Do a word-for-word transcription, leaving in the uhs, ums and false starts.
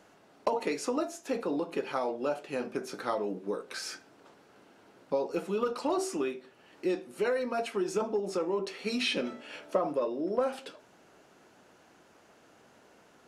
Okay, so let's take a look at how left-hand pizzicato works. Well, if we look closely, it very much resembles a rotation from the left